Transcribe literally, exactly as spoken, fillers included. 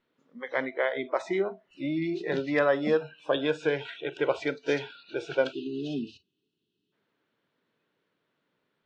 mecánica invasiva, y el día de ayer fallece este paciente de setenta y nueve años.